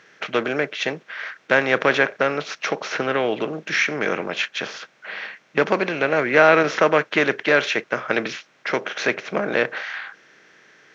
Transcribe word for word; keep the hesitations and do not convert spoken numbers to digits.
tutabilmek için ben yapacaklarının çok sınırı olduğunu düşünmüyorum açıkçası. Yapabilirler abi. Yarın sabah gelip gerçekten hani biz çok yüksek ihtimalle